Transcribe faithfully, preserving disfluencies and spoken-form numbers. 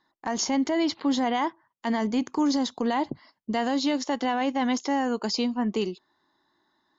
El centre disposarà, en el dit curs escolar, de dos llocs de treball de mestre d'educació infantil.